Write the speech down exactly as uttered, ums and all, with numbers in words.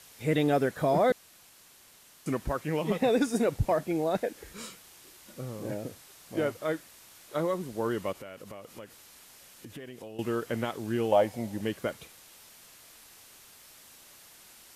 hitting other cars. In a parking lot? Yeah, this is in a parking lot. Oh. Yeah, wow. yeah I, I always worry about that, about like getting older and not realizing you make that